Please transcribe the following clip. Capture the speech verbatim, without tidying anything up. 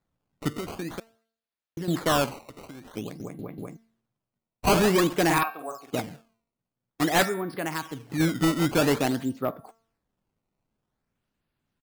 to push themselves to win, win, win, win. Everyone's going to have to work together. And everyone's going to have to beat each other's energy throughout the course.